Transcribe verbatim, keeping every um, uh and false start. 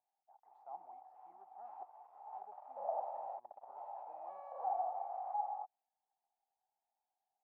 After some weeks, he returned, with a few more sensitive perks than when he started.